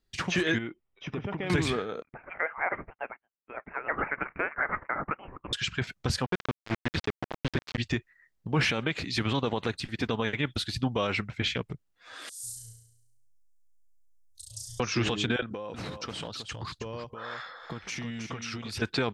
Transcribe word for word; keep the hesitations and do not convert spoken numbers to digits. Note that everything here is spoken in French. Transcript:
Je trouve tu, que... Tu préfères quand même... Euh... Parce que je préfère... Parce qu'en fait, il y a beaucoup d'activité. Moi, je suis un mec, j'ai besoin d'avoir de l'activité dans ma game, parce que sinon, bah, je me fais chier un peu. Quand tu joues Sentinelle, bah, pff, tu vois sur un site, tu bouges pas. Quand tu, quand tu joues initiateur,